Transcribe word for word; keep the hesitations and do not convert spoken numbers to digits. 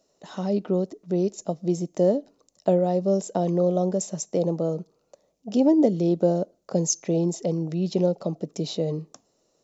high growth rates of visitor arrivals are no longer sustainable, given the labour constraints and regional competition.